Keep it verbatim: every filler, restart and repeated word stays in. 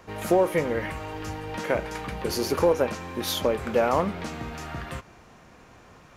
forefinger. Okay, this is the cool thing. You swipe down,